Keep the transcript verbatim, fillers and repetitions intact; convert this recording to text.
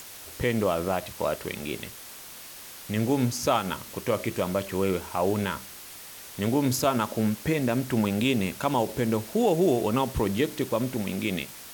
upendo wa dhati kwa watu wengine. Ni ngumu sana kutoa kitu ambacho wewe hauna. Ni ngumu sana kumpenda mtu mwingine kama upendo huo huo unao project kwa mtu mwingine